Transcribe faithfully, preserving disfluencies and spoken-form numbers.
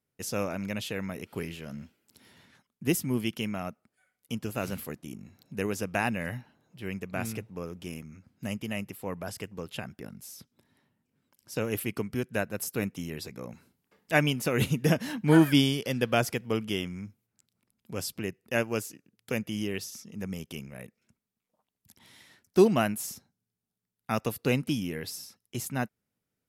So I'm gonna share my equation. This movie came out in two thousand fourteen. There was a banner during the basketball mm. game, nineteen ninety-four basketball champions. So if we compute that, that's twenty years ago. I mean, sorry, the movie and the basketball game was split. Uh, was twenty years in the making, right? Two months out of twenty years is not